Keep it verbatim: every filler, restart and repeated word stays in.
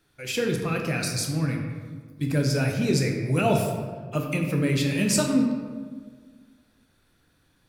I shared his podcast this morning because uh, he is a wealth of information, and something